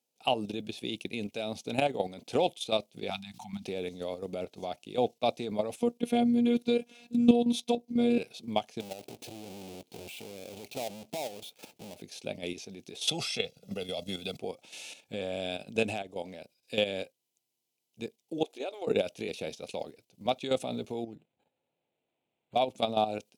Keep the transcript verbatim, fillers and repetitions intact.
aldrig besviken, inte ens den här gången, trots att vi hade en kommentering, jag och Roberto Vacchi, i åtta timmar och fyrtiofem minuter nonstop med maximalt tre minuters eh, reklampaus. Och man fick slänga i sig lite sushi, blev jag bjuden på eh, den här gången. Eh, det, återigen var det där trekejsarslaget. Mathieu van der Poel, Wout van Aert,